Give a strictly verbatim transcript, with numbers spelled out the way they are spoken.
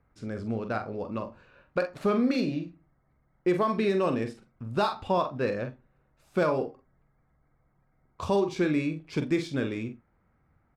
and there's more of that and whatnot. But for me, if I'm being honest, that part there felt culturally, traditionally